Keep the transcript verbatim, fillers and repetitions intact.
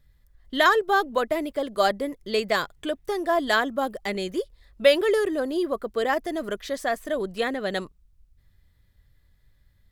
Lal Bagh botanical garden లేదా క్లుప్తంగా లాల్ బాగ్ అనేది బెంగళూరులోని ఒక పురాతన వృక్షశాస్త్ర ఉద్యానవనం.